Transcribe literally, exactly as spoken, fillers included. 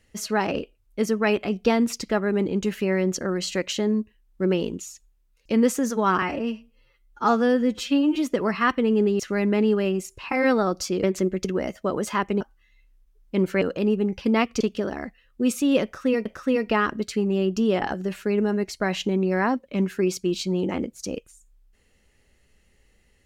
This right is a right against government interference or restriction remains. And this is why, although the changes that were happening in these were in many ways parallel to and sympathetic with what was happening in freedom and even connected in particular, we see a clear, a clear gap between the idea of the freedom of expression in Europe and free speech in the United States.